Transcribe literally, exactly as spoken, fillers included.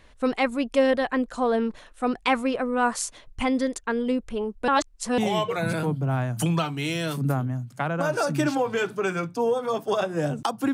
from every girder and column, from every arras, pendant and looping. Cobra, né? Fundamento. Fundamento. Cara era Mas naquele momento, por exemplo, tu ouve uma porra dessa. A